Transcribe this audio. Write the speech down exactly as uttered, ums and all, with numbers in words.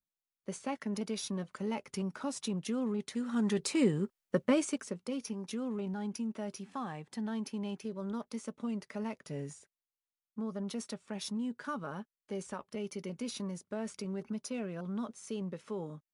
The second edition of Collecting Costume Jewelry two hundred two, The Basics of Dating Jewelry nineteen thirty-five to nineteen eighty will not disappoint collectors. More than just a fresh new cover, this updated edition is bursting with material not seen before.